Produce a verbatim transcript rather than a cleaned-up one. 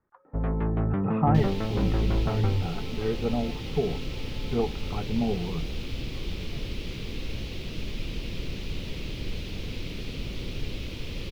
At the highest point in Sarita there is an old fort built by the Moors.